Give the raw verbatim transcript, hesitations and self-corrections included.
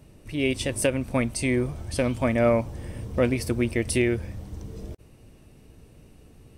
pH at seven point two, seven point oh for at least a week or two.